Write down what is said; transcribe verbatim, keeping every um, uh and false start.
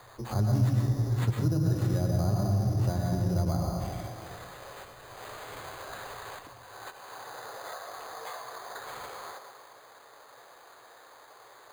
Al disco se puede apreciar varios mensajes grabados.